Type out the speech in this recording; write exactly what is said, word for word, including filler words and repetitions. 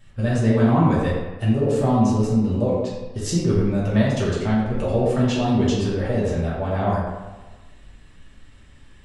But as they went on with it, and little Franz listened and looked, it seemed to him that the master was trying to put the whole French language into their heads in that one hour.